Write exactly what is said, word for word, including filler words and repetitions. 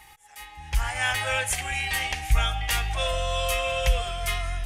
I have heard screaming from the pole.